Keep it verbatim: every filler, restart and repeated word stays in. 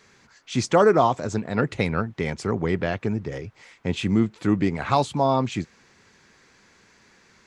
She started off as an entertainer, dancer way back in the day, and she moved through being a house mom. She's